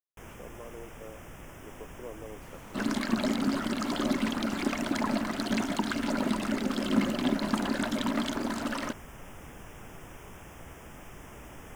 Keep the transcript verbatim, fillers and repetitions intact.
ان شاء الله انا وانت متوكلين على الله ونسافر.